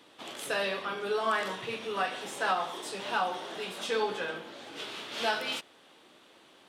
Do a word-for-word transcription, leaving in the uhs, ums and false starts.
So I'm relying on people like yourself to help these children. Now these